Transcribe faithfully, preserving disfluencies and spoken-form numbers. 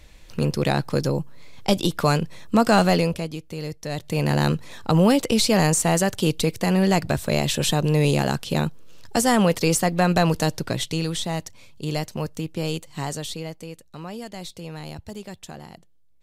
mint uralkodó. Egy ikon, maga a velünk együtt élő történelem, a múlt és jelen század kétségtelenül legbefolyásosabb női alakja. Az elmúlt részekben bemutattuk a stílusát, életmódtípjeit, házas életét, a mai adás témája pedig a család.